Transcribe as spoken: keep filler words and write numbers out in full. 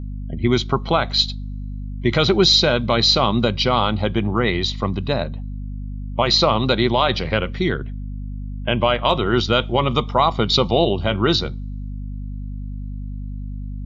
and he was perplexed, because it was said by some that John had been raised from the dead, by some that Elijah had appeared, and by others that one of the prophets of old had risen.